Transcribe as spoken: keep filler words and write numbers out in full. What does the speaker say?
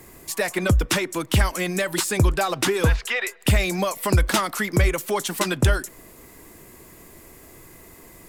Stacking up the paper, counting every single dollar bill. Let's get it. Came up from the concrete, made a fortune from the dirt.